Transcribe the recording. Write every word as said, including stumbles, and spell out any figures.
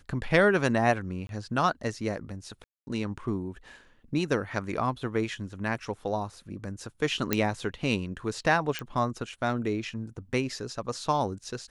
Comparative anatomy has not as yet been sufficiently improved, neither have the observations of natural philosophy been sufficiently ascertained to establish upon such foundations the basis of a solid system.